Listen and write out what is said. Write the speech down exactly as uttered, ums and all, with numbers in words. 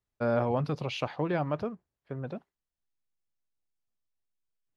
آه، هو انت ترشحه لي عامة الفيلم ده؟